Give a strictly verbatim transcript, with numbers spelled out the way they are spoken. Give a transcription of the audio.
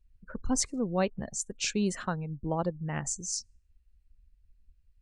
In crepuscular whiteness, the trees hung in blotted masses.